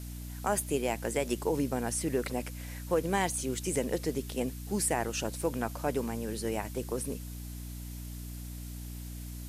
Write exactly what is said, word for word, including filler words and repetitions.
Azt írják az egyik oviban a szülőknek, hogy március tizenötödikén huszárosat fognak hagyományőrző játékozni.